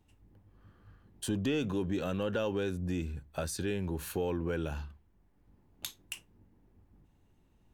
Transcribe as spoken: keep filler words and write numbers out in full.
Today go be another wet day as rain go fall wella.